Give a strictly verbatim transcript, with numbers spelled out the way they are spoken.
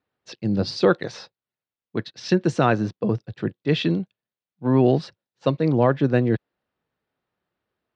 in the circus, which synthesizes both a tradition, rules, something larger than your